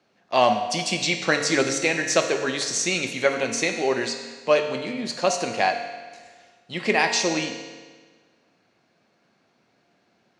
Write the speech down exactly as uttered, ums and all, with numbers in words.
Um, D T G prints, you know, the standard stuff that we're used to seeing if you've ever done sample orders. But when you use Custom Cat, you can actually